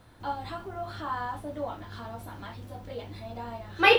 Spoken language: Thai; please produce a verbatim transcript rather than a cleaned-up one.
เออถ้าคุณลูกค้าสะดวกนะคะเราสามารถที่จะเปลี่ยนให้ได้นะคะไม่